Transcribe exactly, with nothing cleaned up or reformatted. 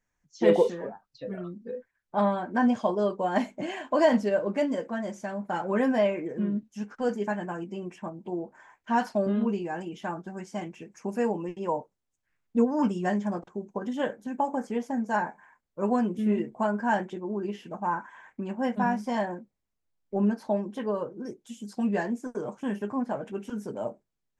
结果出来，觉得、嗯、对。嗯，那你好乐观。我感觉我跟你的观点相反，我认为嗯，就是科技发展到一定程度，它从物理原理上就会限制、嗯、除非我们有有物理原理上的突破，就是就是包括其实现在如果你去观看这个物理史的话、嗯、你会发现我们从这个就是从原子甚至是更小的这个质子的